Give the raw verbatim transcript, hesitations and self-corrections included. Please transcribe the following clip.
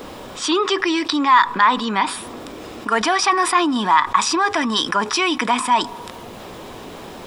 新宿行きが参ります。ご乗車の際には足元にご注意ください。